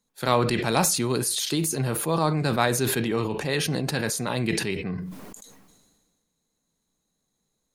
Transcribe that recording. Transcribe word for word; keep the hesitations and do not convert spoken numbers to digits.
Frau de Palacio ist stets in hervorragender Weise für die europäischen Interessen eingetreten.